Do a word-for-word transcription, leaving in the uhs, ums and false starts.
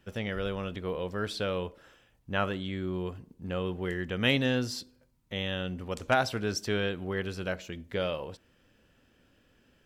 the thing I really wanted to go over. So now that you know where your domain is and what the password is to it, where does it actually go?